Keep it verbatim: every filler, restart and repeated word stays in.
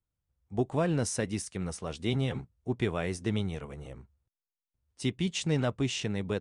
буквально с садистским наслаждением, упиваясь доминированием. Типичный напыщенный бэт